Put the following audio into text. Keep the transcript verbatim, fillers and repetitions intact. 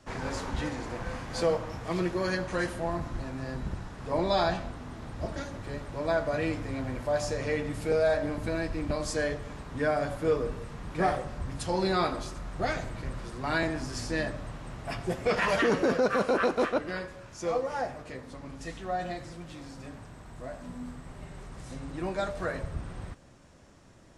And that's what Jesus did. So I'm going to go ahead and pray for him, and then don't lie. Okay. Okay. Don't lie about anything. I mean, if I say, hey, do you feel that? And you don't feel anything, don't say, yeah, I feel it. Okay? Right. Be totally honest. Right. Okay. Because lying is the sin. Okay. So, all right. Okay. So I'm going to take your right hand. This is what Jesus did. Right. And you don't got to pray.